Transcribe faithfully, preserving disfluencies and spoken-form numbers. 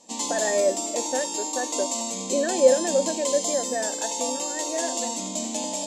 para él. Exacto, exacto. Y no, y era una cosa que él decía, o sea, así no haya